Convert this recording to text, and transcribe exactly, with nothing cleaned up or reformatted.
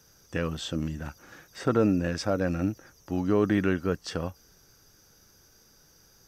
되었습니다. 서른네 살에는 부교리를 거쳐